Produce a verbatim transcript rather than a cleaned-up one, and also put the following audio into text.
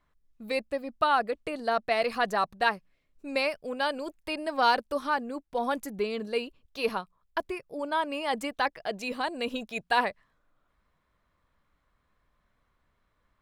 ਵਿੱਤ ਵਿਭਾਗ ਢਿੱਲਾ ਪੈ ਰਿਹਾ ਜਾਪਦਾ ਹੈ। ਮੈਂ ਉਨ੍ਹਾਂ ਨੂੰ ਤਿੰਨ ਵਾਰ ਤੁਹਾਨੂੰ ਪਹੁੰਚ ਦੇਣ ਲਈ ਕਿਹਾ ਅਤੇ ਉਨ੍ਹਾਂ ਨੇ ਅਜੇ ਤੱਕ ਅਜਿਹਾ ਨਹੀਂ ਕੀਤਾ ਹੈ।